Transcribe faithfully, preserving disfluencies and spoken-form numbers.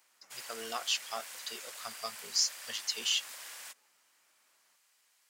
become a large part of the Okampango's vegetation.